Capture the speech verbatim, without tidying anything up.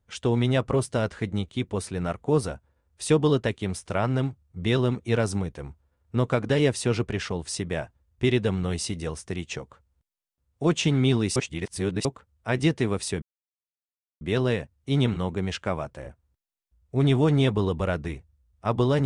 что у меня просто отходники после наркоза, все было таким странным, белым и размытым, но когда я все же пришел в себя, передо мной сидел старичок. Очень милый старичок, одетый во все белое и немного мешковатое. У него не было бороды, а была